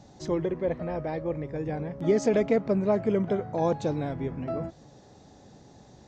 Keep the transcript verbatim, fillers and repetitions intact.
Shoulder पे रखना है बैग और निकल जाना है। ये सड़क है, पंद्रह किलोमीटर और चलना है अभी अपने को।